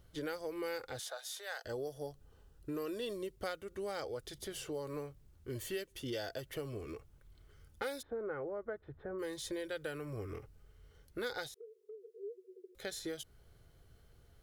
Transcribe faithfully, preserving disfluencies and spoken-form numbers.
gyina hɔ ma asase a ɛwɔ hɔ no ne nipa dodo a wɔtete soɔ no mfie pia atwa mu no. Ansa na wɔbɛtete manhyene dada no mu no na as kɛseɛ